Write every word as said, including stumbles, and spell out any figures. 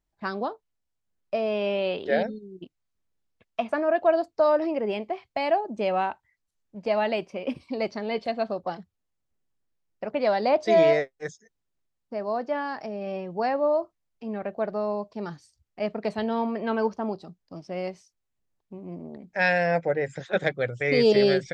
Changua. Eh, ¿Ya? y esta no recuerdo todos los ingredientes, pero lleva, lleva leche. Le echan leche a esa sopa. Creo que lleva Sí, leche, es, cebolla, eh, huevo y no recuerdo qué más. Eh, porque esa no, no me gusta mucho. Entonces, mm, ah, por eso no te acuerdo. Sí, sí, me, sí,